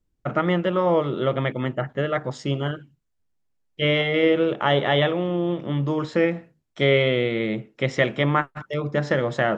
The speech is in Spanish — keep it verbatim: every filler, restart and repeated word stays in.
También de lo, lo que me comentaste de la cocina, el- ¿hay, hay algún un dulce que, que sea el que más te guste hacer? O sea,